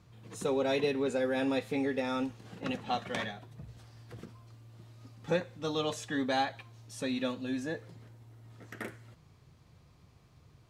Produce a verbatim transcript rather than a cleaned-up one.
So what I did was I ran my finger down and it popped right out. Put the little screw back so you don't lose it.